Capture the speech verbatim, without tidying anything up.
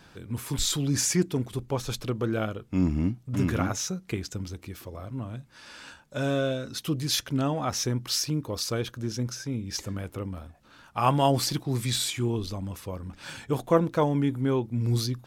no fundo, solicitam que tu possas trabalhar uhum, de uhum. graça, que é isso que estamos aqui a falar, não é? Uh, se tu dizes que não, há sempre cinco ou seis que dizem que sim. Isso também é tramado. Há, uma, há um círculo vicioso, de alguma forma. Eu recordo-me que há um amigo meu, músico,